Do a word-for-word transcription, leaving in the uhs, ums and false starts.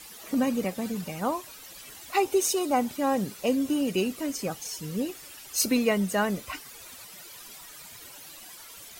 그만이라고 하는데요. 화이트 씨의 남편 앤디 레이턴 씨 역시 십일 년 전